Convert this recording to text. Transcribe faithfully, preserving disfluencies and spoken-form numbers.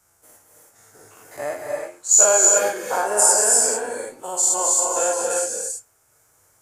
Okay, so as